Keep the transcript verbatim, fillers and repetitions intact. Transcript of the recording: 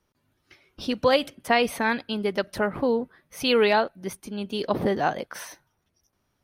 He played Tyson in the "Doctor Who" serial "Destiny of the Daleks".